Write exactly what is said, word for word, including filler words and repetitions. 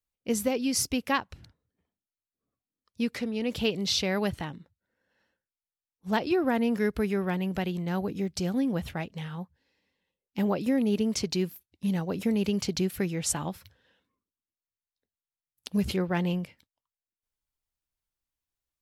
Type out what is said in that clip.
is that you speak up. You communicate and share with them. Let your running group or your running buddy know what you're dealing with right now and what you're needing to do, you know, what you're needing to do for yourself with your running.